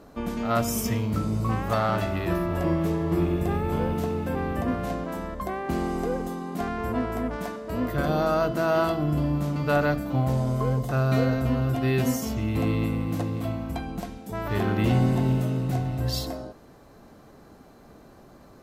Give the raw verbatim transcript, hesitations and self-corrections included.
assim vai evoluir. Cada um dará conta de si, feliz.